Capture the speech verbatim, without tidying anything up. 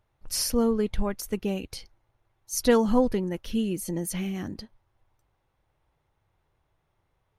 slowly towards the gate, still holding the keys in his hand.